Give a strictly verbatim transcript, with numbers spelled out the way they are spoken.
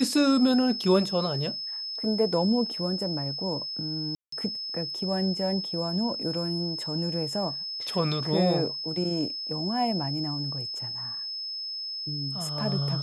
있으면은 기원전 아니야? 근데 너무 기원전 말고, 음, 그, 그러니까 기원전, 기원후, 요런 전후로 해서, 그, 전으로. 우리 영화에 많이 나오는 거 있잖아. 음, 아. 스파르타